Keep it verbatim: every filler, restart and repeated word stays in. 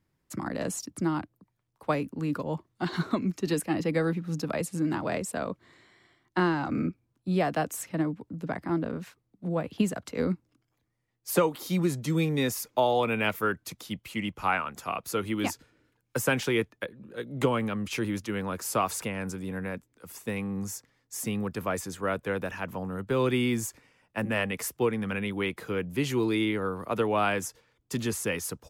smartest. It's not quite legal um, to just kind of take over people's devices in that way. So, um, yeah, that's kind of the background of what he's up to. So he was doing this all in an effort to keep PewDiePie on top. So he was yeah. essentially going, I'm sure he was doing like soft scans of the Internet of Things, seeing what devices were out there that had vulnerabilities, and then exploiting them in any way he could visually or otherwise to just say support